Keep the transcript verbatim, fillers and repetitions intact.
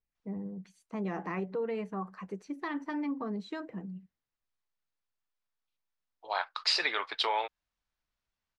음, 비슷한 여, 나이 또래에서 같이 칠 사람 찾는 거는 쉬운 편이에요. 와, 확실히 그렇게 좀